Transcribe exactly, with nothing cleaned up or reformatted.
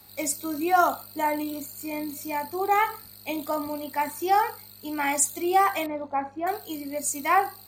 Estudió la licenciatura en Comunicación y maestría en Educación y Diversidad